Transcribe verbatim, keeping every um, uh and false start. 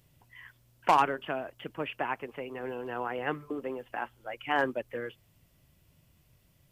fodder to, to push back and say, no, no, no, I am moving as fast as I can, but there's